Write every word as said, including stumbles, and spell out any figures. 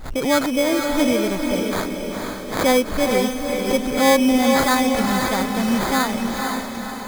It was a very pretty little face, so pretty that the old man sighed to himself and he sighed.